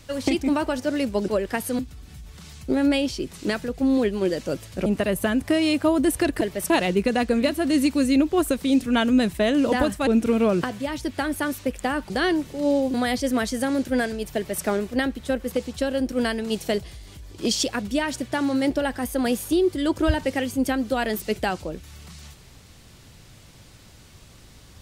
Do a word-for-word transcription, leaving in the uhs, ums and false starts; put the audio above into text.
reușit cumva cu ajutorul lui Bogdan, ca să mi-a ieșit. Mi-a plăcut mult, mult de tot. Interesant că e ca o descărcare pe scară, adică dacă în viața de zi cu zi nu poți să fii într-un anume fel, da, o poți face într-un rol. Abia așteptam să am spectacol. Dan, cu mă așez, mă așezam într-un anumit fel pe scaun, îmi puneam picior peste picior într-un anumit fel. Și abia așteptam momentul ăla ca să mai simt lucrul ăla pe care îl simțeam doar în spectacol.